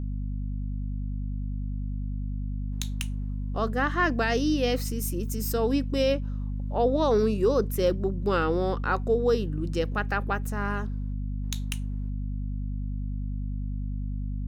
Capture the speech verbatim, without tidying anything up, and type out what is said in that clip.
Ọ̀gá àgbà E F C C ti sọ wípé ọwọ́ òun yóò tẹ gbogbo àwọn akówó ìlú jẹ pátápátá.